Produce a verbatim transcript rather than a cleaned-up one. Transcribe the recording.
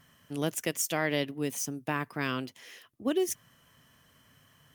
Let's get started with some background. What is